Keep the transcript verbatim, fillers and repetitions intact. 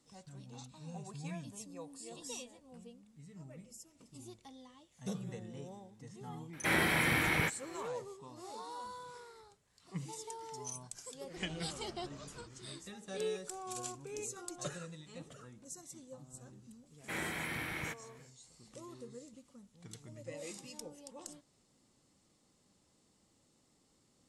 Petrified. Over here, the yolks. Is it moving? Is it moving? Is it alive? I think the leg just now. It's alive. Hello. Little Cyrus. This one, this one's a young son. Oh, the very big one. Very big, of course.